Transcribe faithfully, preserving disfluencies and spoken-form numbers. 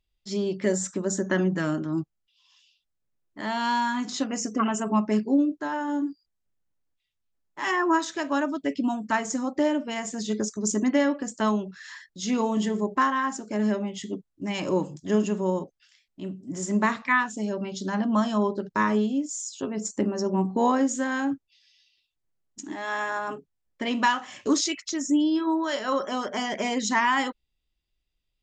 dicas que você está me dando. Ah, deixa eu ver se eu tenho mais alguma pergunta. É, eu acho que agora eu vou ter que montar esse roteiro, ver essas dicas que você me deu, questão de onde eu vou parar, se eu quero realmente, né, ou de onde eu vou em- desembarcar, se é realmente na Alemanha ou outro país. Deixa eu ver se tem mais alguma coisa. Ah, trem bala. O ticketzinho, eu, eu- é, é já